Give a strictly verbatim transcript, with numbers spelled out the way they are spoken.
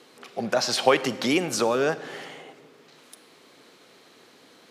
um das es heute gehen soll,